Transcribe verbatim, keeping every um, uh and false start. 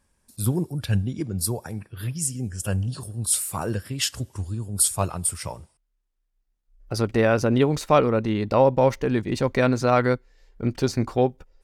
so ein Unternehmen, so einen riesigen Sanierungsfall, Restrukturierungsfall anzuschauen? Also der Sanierungsfall oder die Dauerbaustelle, wie ich auch gerne sage, im ThyssenKrupp,